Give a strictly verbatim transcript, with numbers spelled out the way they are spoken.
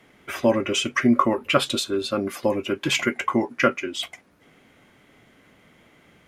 Florida Supreme Court justices and Florida District Court judges.